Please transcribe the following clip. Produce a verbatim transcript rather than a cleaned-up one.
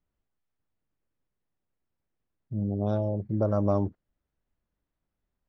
أنا بحب ألعب معاهم.